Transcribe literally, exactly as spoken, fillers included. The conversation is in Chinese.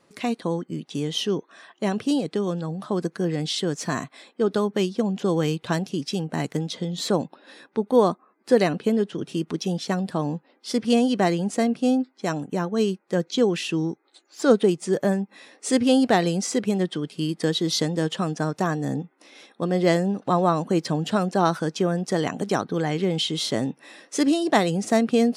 开头与结束，两篇也都有浓厚的个人色彩，又都被用作为团体敬拜跟称颂。不过这两篇的主题不尽相同，诗篇一百零三篇讲雅卫的救赎赦罪之恩，诗篇一百零四篇的主题则是神的创造大能。我们人往往会从创造和救恩这两个角度来认识神。诗篇一百零三篇